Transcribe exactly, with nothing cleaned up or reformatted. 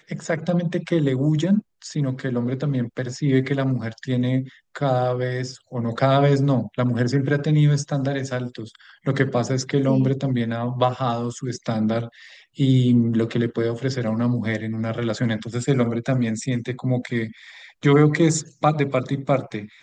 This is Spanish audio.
exactamente que le huyan, sino que el hombre también percibe que la mujer tiene cada vez, o no cada vez, no, la mujer siempre ha tenido estándares altos. Lo que pasa es que el hombre Sí, también ha bajado su estándar y lo que le puede ofrecer a una mujer en una relación. Entonces el hombre también siente como que, yo veo que es pa- de parte y parte.